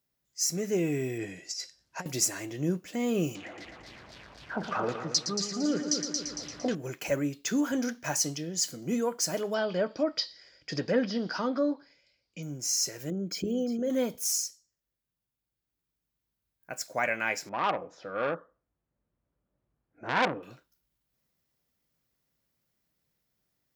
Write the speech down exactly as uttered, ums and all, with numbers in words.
Smithers, I've designed a new plane. I'll call it the Spruce Smooth, and it will carry two hundred passengers from New York's Idlewild Airport to the Belgian Congo in seventeen minutes. That's quite a nice model, sir. Model?